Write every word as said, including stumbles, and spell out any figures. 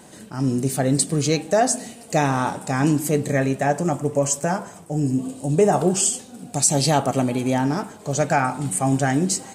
amb diferents projectes que, que han fet realitat una proposta on, on ve de gust passejar per la Meridiana, cosa que fa uns anys